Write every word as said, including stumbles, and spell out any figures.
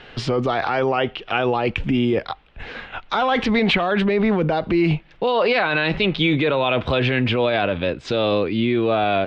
episodes. I, I like I like the I like to be in charge. Maybe would that be? Well, yeah, and I think you get a lot of pleasure and joy out of it. So you. Uh,